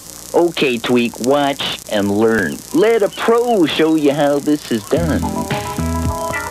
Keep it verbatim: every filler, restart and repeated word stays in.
Okay, Tweak, watch and learn. Let a pro show you how this is done.